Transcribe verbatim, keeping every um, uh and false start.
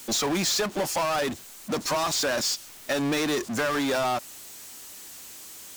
So we simplified the process and made it very uh,